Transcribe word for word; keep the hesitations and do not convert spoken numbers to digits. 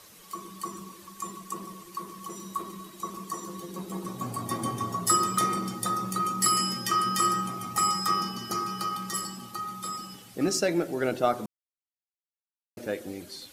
In this segment, we're going to talk about techniques.